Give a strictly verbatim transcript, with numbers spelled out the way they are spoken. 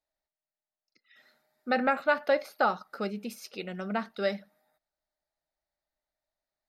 Mae'r marchnadoedd stoc wedi disgyn yn ofnadwy.